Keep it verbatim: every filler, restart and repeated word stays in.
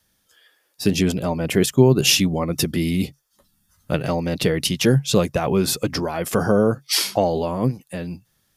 since she was in elementary school that she wanted to be an elementary teacher. So like that was a drive for her all along. And